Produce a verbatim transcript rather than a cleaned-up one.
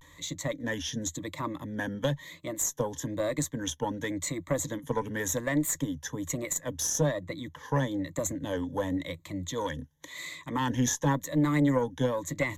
It should take nations to become a member. Jens Stoltenberg has been responding to President Volodymyr Zelensky, tweeting it's absurd that Ukraine doesn't know when it can join. A man who stabbed a nine-year-old girl to death